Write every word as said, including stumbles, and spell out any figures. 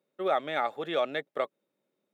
ଆମେ ଆହୁରି ଅନେକ ପ୍ର